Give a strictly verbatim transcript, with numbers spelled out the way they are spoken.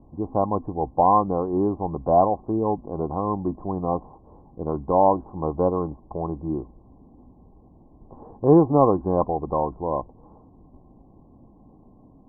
just how much of a bond there is on the battlefield and at home between us and our dogs from a veteran's point of view. And here's another example of a dog's love.